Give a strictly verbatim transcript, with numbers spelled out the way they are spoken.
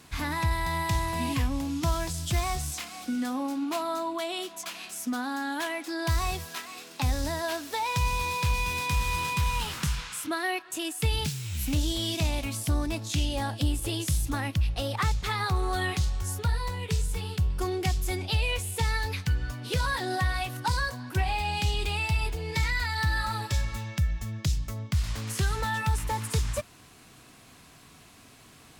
High, no more stress, no more weight. Smart life, elevate. Smart easy, 미래를 손에 쥐어 easy smart 에이아이 power. Smart easy, 꿈 같은 일상. Your life upgraded now. Tomorrow starts today.